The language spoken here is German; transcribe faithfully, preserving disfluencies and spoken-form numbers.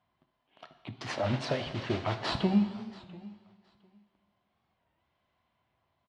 Gibt es Anzeichen für Wachstum?